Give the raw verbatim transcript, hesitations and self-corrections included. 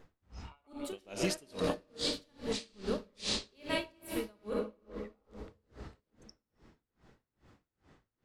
Dos nazistas ou não?